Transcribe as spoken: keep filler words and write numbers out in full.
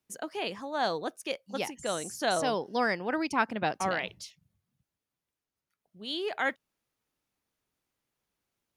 Okay, hello. Let's get let's yes. get going. So, so Lauren, what are we talking about today? All right. We are